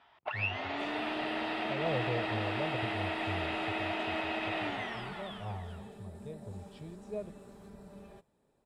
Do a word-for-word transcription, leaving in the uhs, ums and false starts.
なので、えー、何の部分を世界地図を使っているかというのが、あつまり言語に忠実である